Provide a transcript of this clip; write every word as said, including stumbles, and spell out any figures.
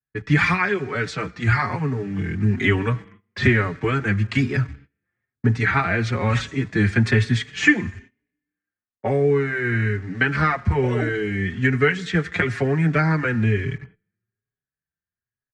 de har jo altså, de har jo nogle, øh, nogle evner til at både navigere, men de har altså også et øh, fantastisk syn. Og øh, man har på øh, University of California, der har man øh,